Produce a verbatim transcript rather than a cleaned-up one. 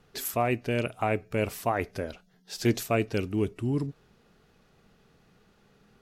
Fighter Hyper Fighter, Street Fighter due Turbo,